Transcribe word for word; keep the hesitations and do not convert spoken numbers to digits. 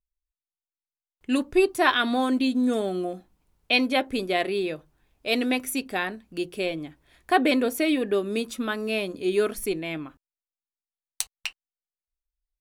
Lupita Amondi Nyong'o en japinje ariyo, en Mexican gi Kenya, ka bende oseyudo mich mang'eny e yor sinema.